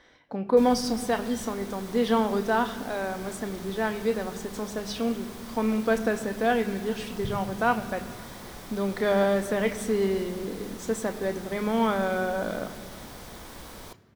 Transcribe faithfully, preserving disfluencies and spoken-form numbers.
Qu'on commence son service en étant déjà en retard, euh, moi ça m'est déjà arrivé d'avoir cette sensation de prendre mon poste à sept heures et de me dire je suis déjà en retard en fait. Donc euh, c'est vrai que c'est, ça, ça peut être vraiment... Euh,